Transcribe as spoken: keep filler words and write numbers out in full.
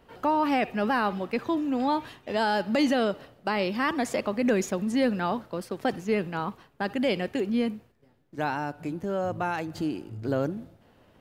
co hẹp nó vào một cái khung, đúng không? À, bây giờ bài hát nó sẽ có cái đời sống riêng nó, có số phận riêng nó, và cứ để nó tự nhiên. Dạ, kính thưa ba anh chị lớn,